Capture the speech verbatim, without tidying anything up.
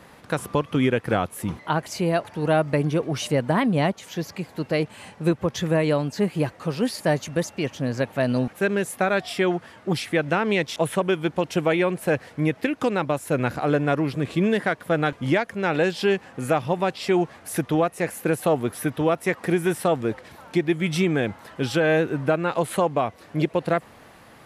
Sportu i rekreacji. Akcja, która będzie uświadamiać wszystkich tutaj wypoczywających, jak korzystać bezpiecznie z akwenu. Chcemy starać się uświadamiać osoby wypoczywające nie tylko na basenach, ale na różnych innych akwenach, jak należy zachować się w sytuacjach stresowych, w sytuacjach kryzysowych, kiedy widzimy, że dana osoba nie potrafi